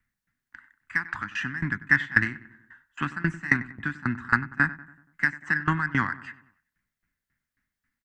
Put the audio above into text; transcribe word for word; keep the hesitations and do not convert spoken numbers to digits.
quatre chemin de Cachalet, soixante-cinq deux cent trente Castelnau-Magnoac.